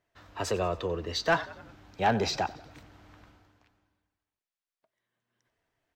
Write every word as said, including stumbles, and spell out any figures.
長谷川徹でした。ヤンでした。